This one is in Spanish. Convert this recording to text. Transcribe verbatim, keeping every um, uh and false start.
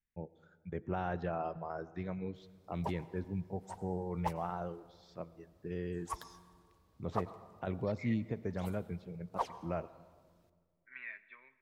de playa, más, digamos, ambientes un poco nevados, ambientes, no sé, algo así que te llame la atención en particular. Mira, yo